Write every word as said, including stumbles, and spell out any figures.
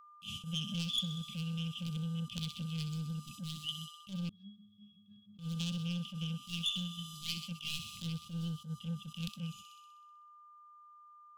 inflation and the rise of gas prices and things of that nature.